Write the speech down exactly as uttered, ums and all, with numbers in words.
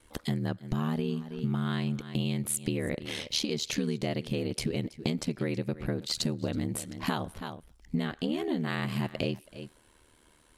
in the body, mind, and spirit. She is truly dedicated to an integrative approach to women's health. Now, Ann and I have a